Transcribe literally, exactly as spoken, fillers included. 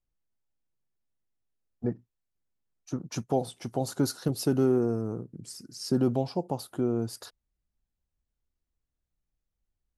Mais tu, tu penses, tu penses que Scream, c'est le, c'est le bon choix parce que Scream